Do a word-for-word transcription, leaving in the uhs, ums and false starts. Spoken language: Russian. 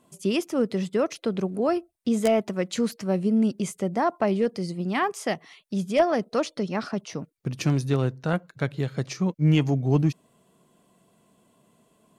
действует и ждет, что другой из-за этого чувства вины и стыда пойдет извиняться и сделает то, что я хочу. Причем сделать так, как я хочу, не в угоду